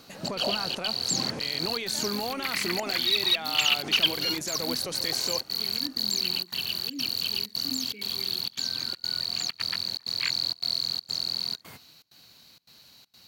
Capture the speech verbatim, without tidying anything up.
Qualcun'altra? Eh, noi e Sulmona, Sulmona ieri ha diciamo, organizzato questo stesso...